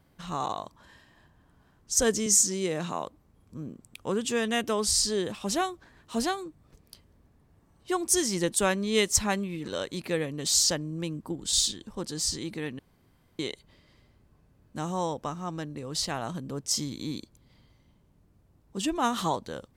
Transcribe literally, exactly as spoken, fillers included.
好，设计师也好，嗯，我就觉得那都是好像好像用自己的专业参与了一个人的生命故事，或者是一个人的业，然后帮他们留下了很多记忆，我觉得蛮好的。